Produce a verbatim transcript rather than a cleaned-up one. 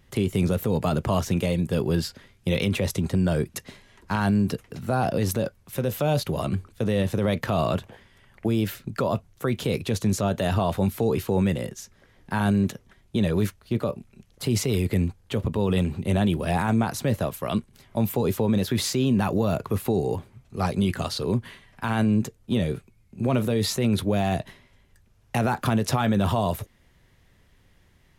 two things I thought about the passing game that was, you know, interesting to note. And that is that for the first one, for the for the red card, we've got a free kick just inside their half on forty-four minutes. And, you know, we've you've got T C who can drop a ball in, in anywhere, and Matt Smith up front on forty-four minutes. We've seen that work before, like Newcastle. And, you know, one of those things where at that kind of time in the half,